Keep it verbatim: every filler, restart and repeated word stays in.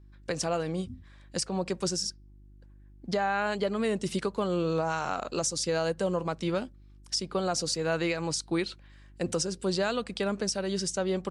pensara de mí. Es como que pues es, ya, ya no me identifico con la, la sociedad heteronormativa, sí con la sociedad, digamos, queer. Entonces pues ya lo que quieran pensar ellos está bien.